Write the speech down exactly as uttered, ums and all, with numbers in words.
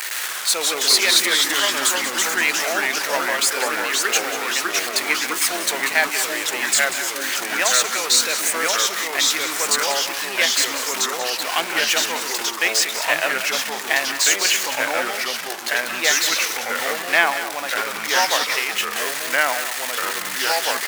So with the C X V components, we recreate all of the drum bars that are in the original organ to give you the full vocabulary of the instrument. We also go a step further and give you what's called the E X mode. So I'm going to jump over to the basic tab and switch from normal to E X mode. Now, when I go to the drawbar page, now when I go to the drawbar